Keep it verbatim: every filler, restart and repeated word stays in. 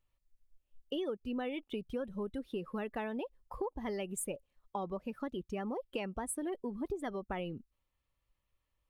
এই অতিমাৰীৰ তৃতীয় ঢৌটো শেষ হোৱাৰ কাৰণে খুব ভাল লাগিছে। অৱশেষত এতিয়া মই কেম্পাছলৈ উভতি যাব পাৰিম।